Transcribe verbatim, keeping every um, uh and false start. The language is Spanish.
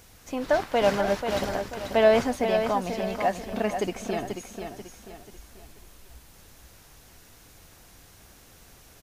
Siento, pero no lo escucho. Pero esas serían como mis únicas restricciones.